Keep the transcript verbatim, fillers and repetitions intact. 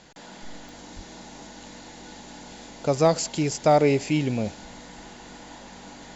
казахские старые фильмы